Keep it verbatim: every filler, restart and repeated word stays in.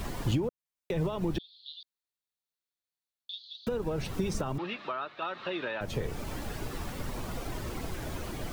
You કહેવા મુજબ સત્તર વર્ષથી સામૂહિક બળાત્કાર થઈ રહ્યા છે.